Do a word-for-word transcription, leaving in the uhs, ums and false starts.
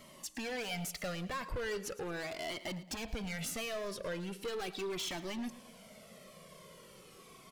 experienced going backwards or a, a dip in your sales, or you feel like you were struggling with